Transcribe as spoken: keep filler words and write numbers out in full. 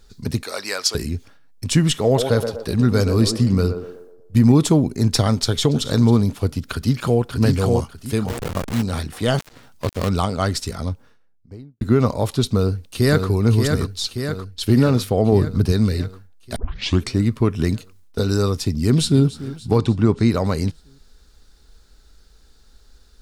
Men det gør de altså ikke. En typisk overskrift, den vil være noget i stil med: vi modtog en transaktionsanmodning fra dit kreditkort med nummer femogfyrre enoghalvfjerds, og så en lang række stjerner. Mail begynder oftest med: kære kunde hos Nets. Svindlernes formål med denne mail er at klikke på et link, der leder dig til en hjemmeside, hvor du bliver bedt om at ind